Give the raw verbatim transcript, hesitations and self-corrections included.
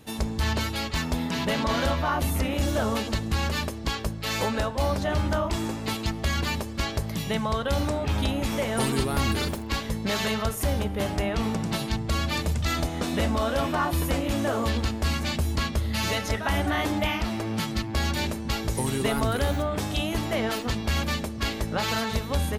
Demorou, vacilou, o meu bonde andou. Demorou no que deu, meu bem, você me perdeu. Demorou, vacilou, gente vai mané. Demorou no que deu, lá pra onde você